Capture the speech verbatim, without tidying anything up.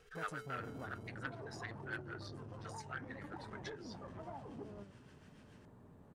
However, exactly the same purpose, just slightly different switches.